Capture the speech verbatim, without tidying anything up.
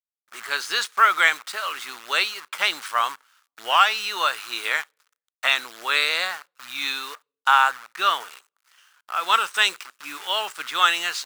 Because this program tells you where you came from, why you are here, and where you are going. I want to thank you all for joining us.